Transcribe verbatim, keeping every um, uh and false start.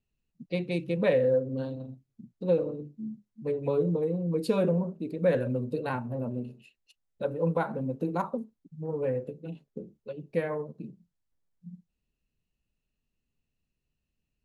cái cái cái bể mà, tức là mình mới mới mới chơi đúng không, thì cái bể là mình tự làm hay là mình, là vì ông bạn mình là tự lắp ấy, mua về tự, tự lấy keo tự...